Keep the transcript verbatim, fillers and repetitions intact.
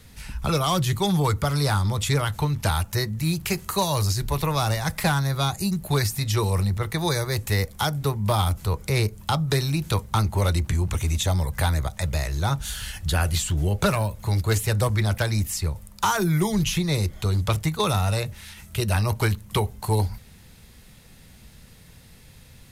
Allora, oggi con voi parliamo, ci raccontate di che cosa si può trovare a Caneva in questi giorni, perché voi avete addobbato e abbellito ancora di più, perché diciamolo, Caneva è bella già di suo, però con questi addobbi natalizio all'uncinetto in particolare che danno quel tocco